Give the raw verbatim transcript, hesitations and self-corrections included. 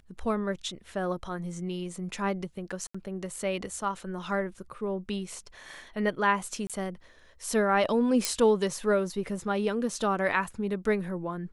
The poor merchant fell upon his knees and tried to think of something to say to soften the heart of the cruel beast, and at last he said, "Sir, I only stole this rose because my youngest daughter asked me to bring her one.